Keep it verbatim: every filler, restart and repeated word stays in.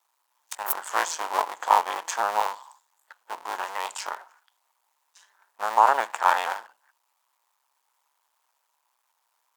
and it refers to what we call the eternal, the Buddha nature. Nirmanakaya